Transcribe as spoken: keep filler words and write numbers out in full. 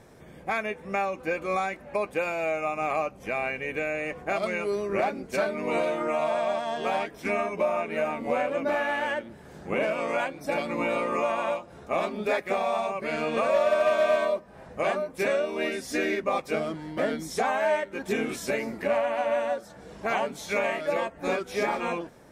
and it melted like butter on a hot shiny day. And, and we'll, we'll rant and we'll roar like true born young whalemen. We'll rant and we'll roar on deck or below, until we see bottom inside the two sinkers, and straight up the channel